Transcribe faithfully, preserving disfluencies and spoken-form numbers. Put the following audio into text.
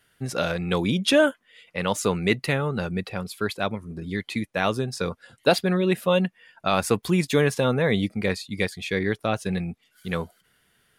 uh, Noija, and also Midtown, uh, Midtown's first album from the year two thousand. So that's been really fun. Uh, so please join us down there, and you can guys, you guys can share your thoughts, and then, you know,